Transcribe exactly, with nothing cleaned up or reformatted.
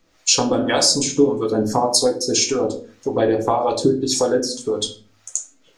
Schon beim ersten Sturm wird ein Fahrzeug zerstört, wobei der Fahrer tödlich verletzt wird.